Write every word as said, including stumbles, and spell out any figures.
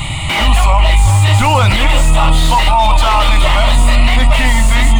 Do something. Do it, nigga. Fuck wrong with y'all niggas, man. Big King D.